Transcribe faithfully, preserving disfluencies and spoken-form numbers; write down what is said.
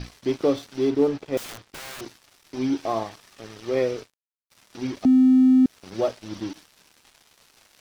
because they don't care who we are and where we are and what we do.